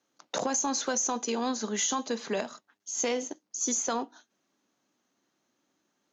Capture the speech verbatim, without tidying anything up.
trois cent soixante et onze rue Chantefleur, seize, six cents